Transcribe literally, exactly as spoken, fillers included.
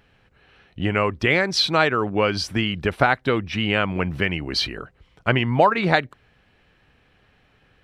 You know, Dan Snyder was the de facto G M when Vinny was here. I mean, Marty had